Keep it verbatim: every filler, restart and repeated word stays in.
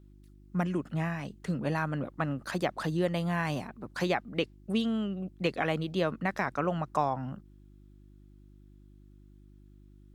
มันหลุดง่ายถึงเวลามันแบบมันขยับเขยื้อนได้ง่ายอ่ะแบบขยับเด็กวิ่งเด็กอะไรนิดเดียวหน้ากากก็ลงมากอง